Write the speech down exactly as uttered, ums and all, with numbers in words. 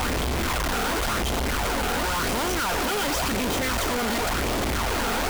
Wow, nice to be transformed.